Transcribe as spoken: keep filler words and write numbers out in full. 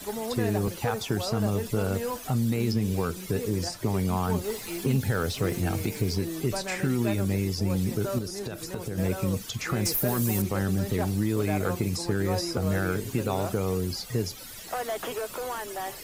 to capture some of the amazing work that is going on in Paris right now, because it, it's truly amazing the, the steps that they're making to transform the environment. They really are getting serious. Mayor Hidalgo is, is